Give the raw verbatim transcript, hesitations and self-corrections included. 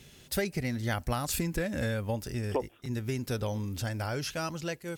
twee keer in het jaar plaatsvindt. Hè? Uh, want uh, in de winter dan zijn de huiskamers lekker